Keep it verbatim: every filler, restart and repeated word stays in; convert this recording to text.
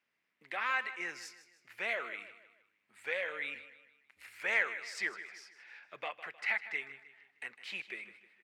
God is very, very, very serious about protecting and keeping